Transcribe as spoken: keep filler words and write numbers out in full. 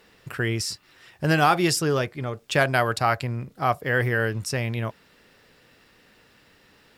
increase. And then obviously, like, you know, Chad and I were talking off air here and saying, you know,